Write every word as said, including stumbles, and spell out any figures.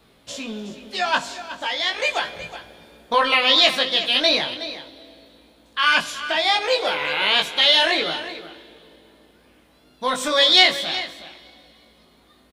Sintió hasta allá arriba, por la belleza que tenía. Hasta allá arriba, hasta allá arriba, por su belleza.